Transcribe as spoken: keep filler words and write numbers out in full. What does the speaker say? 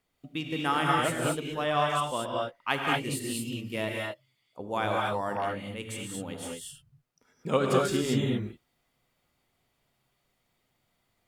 beat the Niners in the playoffs, but I think this team can get a wild card and make some noise. No, it's a team.